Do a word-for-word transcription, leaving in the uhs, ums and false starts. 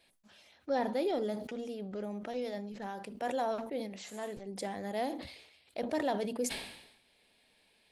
Guarda, io ho letto un libro un paio di anni fa che parlava proprio di uno scenario del genere e parlava di questi